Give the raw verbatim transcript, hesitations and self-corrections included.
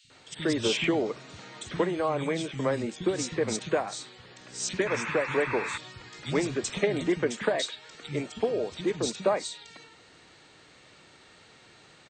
Caesar short. twenty-nine wins from only thirty-seven starts. Seven track records. Wins at ten different tracks in four different states.